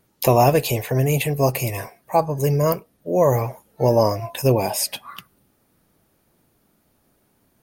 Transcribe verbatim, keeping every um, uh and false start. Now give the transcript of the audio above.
The lava came from an ancient volcano, probably Mount Warrawolong to the west.